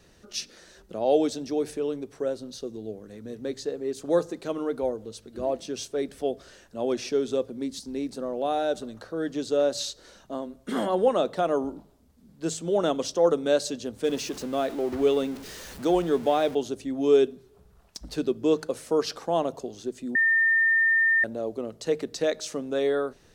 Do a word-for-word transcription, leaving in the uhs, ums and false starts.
But I always enjoy feeling the presence of the Lord. Amen. It makes it, it's worth it coming regardless. But God's just faithful and always shows up and meets the needs in our lives and encourages us. Um, I want to kind of, this morning I'm going to start a message and finish it tonight, Lord willing. Go in your Bibles, if you would, to the book of First Chronicles, if you would. And uh, we're going to take a text from there.